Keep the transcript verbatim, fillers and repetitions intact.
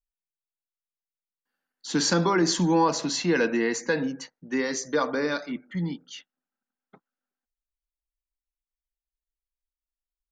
Ce symbole est souvent associé à la déesse Tanit, déesse berbère et punique.